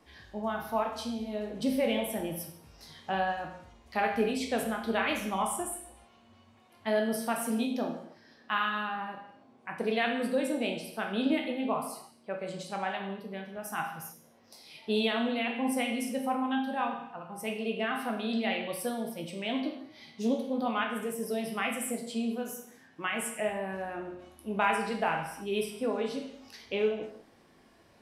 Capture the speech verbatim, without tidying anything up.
uma forte diferença nisso. Uh, características naturais nossas uh, nos facilitam a, a trilhar nos dois ambientes, família e negócio, que é o que a gente trabalha muito dentro das Safras. E a mulher consegue isso de forma natural, ela consegue ligar a família, a emoção, o sentimento, junto com tomadas de decisões mais assertivas, mais uh, em base de dados. E é isso que hoje eu